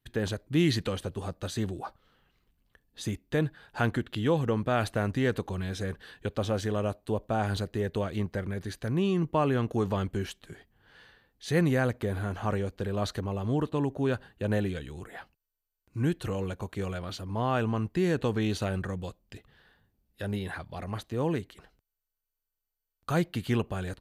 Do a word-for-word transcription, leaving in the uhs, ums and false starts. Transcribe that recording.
yhteensä viisitoistatuhatta sivua. Sitten hän kytki johdon päästään tietokoneeseen, jotta saisi ladattua päähänsä tietoa internetistä niin paljon kuin vain pystyi. Sen jälkeen hän harjoitteli laskemalla murtolukuja ja neliöjuuria. Nyt Rolle koki olevansa maailman tietoviisain robotti, ja niin hän varmasti olikin. Kaikki kilpailijat